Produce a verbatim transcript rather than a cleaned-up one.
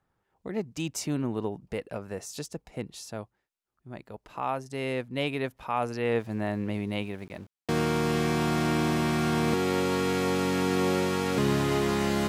We're going to detune a little bit of this, just a pinch. So we might go positive, negative, positive, and then maybe negative again.